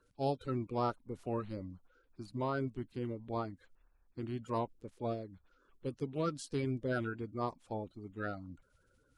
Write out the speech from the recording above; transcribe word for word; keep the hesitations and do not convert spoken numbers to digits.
All turned black before him. His mind became a blank, and he dropped the flag. But the blood-stained banner did not fall to the ground.